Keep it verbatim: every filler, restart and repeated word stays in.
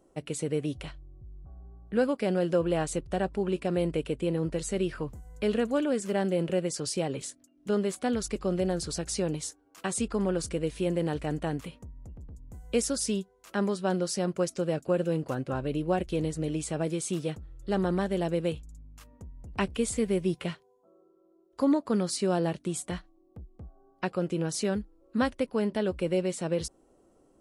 a que se dedica. Luego que Anuel A A aceptara públicamente que tiene un tercer hijo, el revuelo es grande en redes sociales, donde están los que condenan sus acciones, así como los que defienden al cantante. Eso sí, ambos bandos se han puesto de acuerdo en cuanto a averiguar quién es Melissa Vallecilla, la mamá de la bebé. ¿A qué se dedica? ¿Cómo conoció al artista? A continuación, Mac te cuenta lo que debes saber.